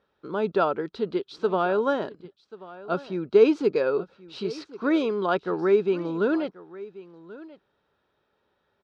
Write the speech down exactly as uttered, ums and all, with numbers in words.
my daughter to ditch the violin. A few days ago, she screamed like a raving lunatic.